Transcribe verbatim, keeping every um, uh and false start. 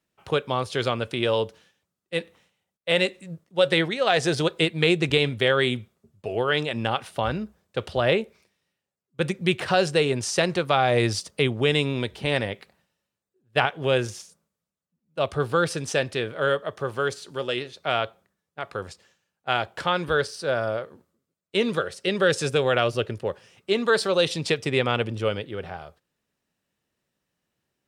put monsters on the field. And, and it what they realized is it made the game very boring and not fun to play. But the, because they incentivized a winning mechanic, that was a perverse incentive or a perverse relation, uh, not perverse, uh, converse, uh, inverse. Inverse is the word I was looking for. Inverse relationship to the amount of enjoyment you would have.